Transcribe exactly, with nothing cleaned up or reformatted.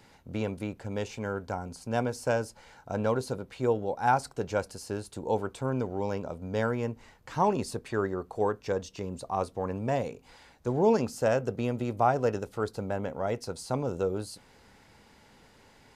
B M V Commissioner Don Snemis says a notice of appeal will ask the justices to overturn the ruling of Marion County Superior Court Judge James Osborne in May. The ruling said the B M V violated the First Amendment rights of some of those